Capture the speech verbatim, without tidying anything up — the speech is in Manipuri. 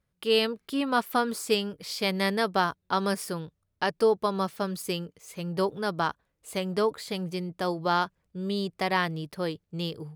ꯀꯦꯝꯞꯀꯤ ꯃꯐꯝꯁꯤꯡ ꯁꯦꯟꯅꯅꯕ ꯑꯃꯁꯨꯡ ꯑꯇꯣꯞꯄ ꯃꯐꯝꯁꯤꯡ ꯁꯦꯡꯗꯣꯛꯅꯕ ꯁꯦꯡꯗꯣꯛ ꯁꯦꯡꯖꯤꯟ ꯇꯧꯕ ꯃꯤ ꯇꯔꯥꯅꯤꯊꯣꯢ ꯅꯦꯛꯎ꯫